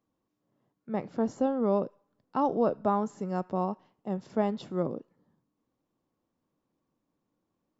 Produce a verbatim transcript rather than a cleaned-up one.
MacPherson Road Outward Bound Singapore and French Road